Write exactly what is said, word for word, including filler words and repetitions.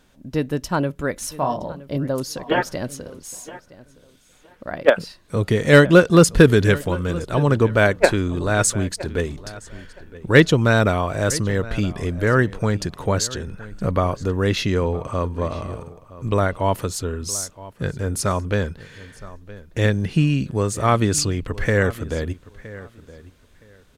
did the ton of bricks fall in those circumstances? Right. Yes. Okay, Eric, let, let's pivot here for a minute. I want to go back to last week's debate. Rachel Maddow asked Mayor Pete a very pointed question about the ratio of uh, black officers in, in South Bend. And he was obviously prepared for that. He,